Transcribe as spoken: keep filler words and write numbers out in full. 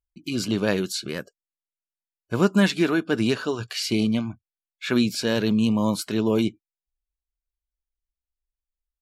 изливают свет. Вот наш герой подъехал к сеням, швейцары мимо он стрелой.